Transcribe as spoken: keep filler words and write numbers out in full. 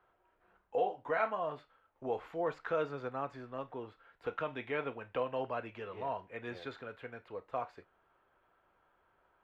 old grandmas will force cousins and aunties and uncles to come together when don't nobody get along, yeah. and it's yeah. just gonna turn into a toxic.